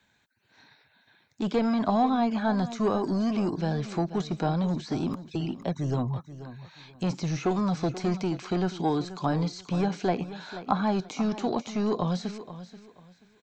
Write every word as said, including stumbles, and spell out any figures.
Igennem en årrække har natur og udeliv været i fokus i børnehuset i del af Hvidovre. Institutionen har fået tildelt Friluftsrådets grønne spireflag og har i tyve toogtyve også